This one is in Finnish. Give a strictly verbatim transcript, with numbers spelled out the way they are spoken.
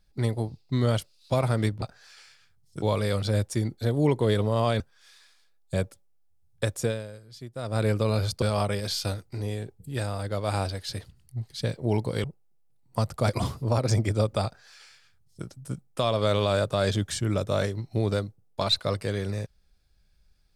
niin kuin myös parhaimpi puoli on se, että siinä, se ulkoilma on aina, että, että se, sitä välillä tuollaisessa arjessa niin jää aika vähäiseksi se ulkoilma, matkailu, varsinkin tota, talvella ja tai syksyllä tai muuten paskalkelilla, niin